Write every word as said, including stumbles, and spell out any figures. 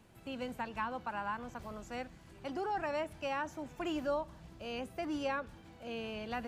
Steven Salgado para darnos a conocer el duro revés que ha sufrido eh, este día eh, la